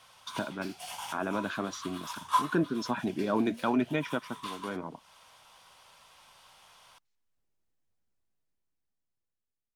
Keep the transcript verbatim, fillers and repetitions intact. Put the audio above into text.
المستقبل على مدى خمس سنين مثلًا، ممكن تنصحني بإيه أو نت أو نتناقش فيها بشكل موضوعي مع بعض؟